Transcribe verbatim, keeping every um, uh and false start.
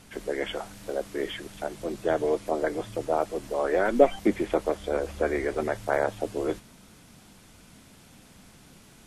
Esetleges a településünk szempontjából, ott van legrosszabb állapotban a járda. Pici szakasz elég ez a megpályázható.